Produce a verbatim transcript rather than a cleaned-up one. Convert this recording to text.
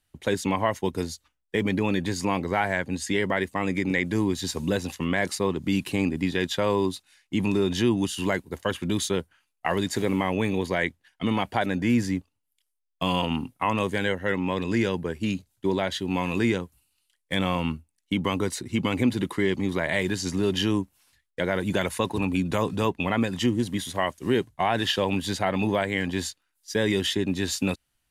a place in my heart for, because they've been doing it just as long as I have, and to see everybody finally getting their due is just a blessing from Maxo, the B King, the D J Chose, even Lil Ju, which was like the first producer I really took under my wing. It was like, I mean, my partner Deezy, um, I don't know if y'all never heard of Mona Leo, but he do a lot of shit with Mona Leo, and um, he brung her to, he brung him to the crib, and he was like, hey, this is Lil Ju. Y'all gotta, you gotta fuck with him. He dope, dope. And when I met Ju, his beats was hard off the rip. All I just showed him was just how to move out here and just sell your shit and just, you know,